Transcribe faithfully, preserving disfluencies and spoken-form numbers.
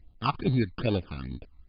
After he had telephoned,